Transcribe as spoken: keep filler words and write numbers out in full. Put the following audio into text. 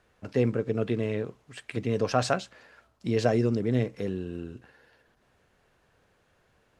sartén, que no tiene, que tiene dos asas, y es ahí donde viene el,